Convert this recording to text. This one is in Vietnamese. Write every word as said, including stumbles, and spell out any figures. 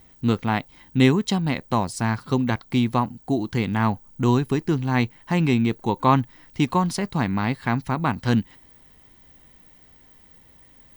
Ngược lại, nếu cha mẹ tỏ ra không đặt kỳ vọng cụ thể nào đối với tương lai hay nghề nghiệp của con, thì con sẽ thoải mái khám phá bản thân